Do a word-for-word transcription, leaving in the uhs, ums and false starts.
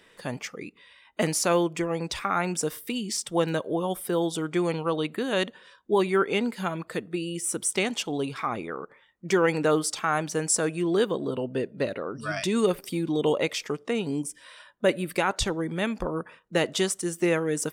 country. And so during times of feast, when the oil fields are doing really good, well, your income could be substantially higher during those times. And so you live a little bit better. Right. You do a few little extra things. But you've got to remember that just as there is a